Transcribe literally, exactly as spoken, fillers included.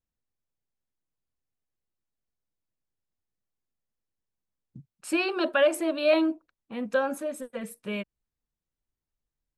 Sí, me parece bien. Entonces, este,